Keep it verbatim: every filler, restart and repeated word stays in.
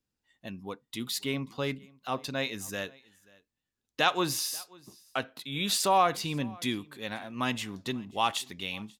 and what Duke's game played out tonight is that that was a, you saw a team in Duke, and mind you, didn't watch the game,